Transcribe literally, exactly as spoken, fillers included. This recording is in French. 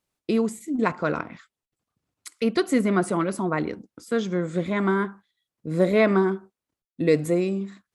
et aussi de la colère. Et toutes ces émotions-là sont valides. Ça, je veux vraiment, vraiment le dire